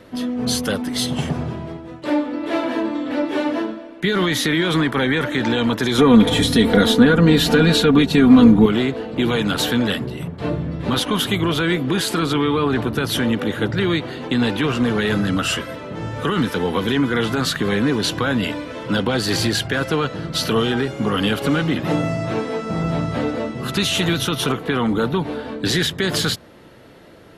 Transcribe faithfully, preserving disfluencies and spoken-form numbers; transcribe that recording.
ста тысяч. Первой серьезной проверкой для моторизованных частей Красной Армии стали события в Монголии и война с Финляндией. Московский грузовик быстро завоевал репутацию неприхотливой и надежной военной машины. Кроме того, во время гражданской войны в Испании на базе ЗИС пять строили бронеавтомобили. В тысяча девятьсот сорок первом году ЗИС пять состоял